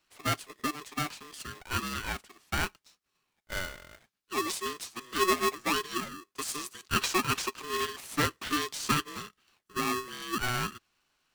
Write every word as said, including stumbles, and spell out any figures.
So that's what you're international, so only after the fact. Uh, you're listening to the Neighborhood Radio. This is the Extra Extra Community front page segment where we, uh,